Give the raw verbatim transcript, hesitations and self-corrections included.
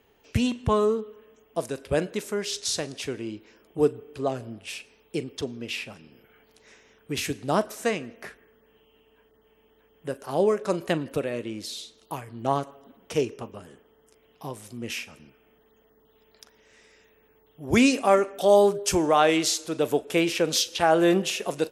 people of the twenty-first century would plunge into mission. We should not think that our contemporaries are not capable of mission. We are called to rise to the vocations challenge of the